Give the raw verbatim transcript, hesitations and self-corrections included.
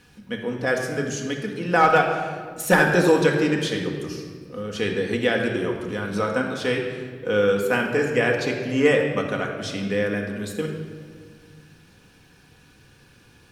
gitmek, onun tersinde düşünmektir. İlla da sentez olacak diye de bir şey yoktur. Şeyde, Hegel'de de yoktur. Yani zaten şey, e, sentez gerçekliğe bakarak bir şeyin değerlendirilmesi değil mi?